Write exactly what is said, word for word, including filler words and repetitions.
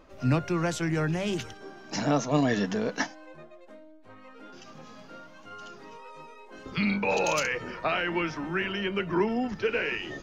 Not to wrestle your neighbor. That's one way to do it. Boy, I was really in the groove today.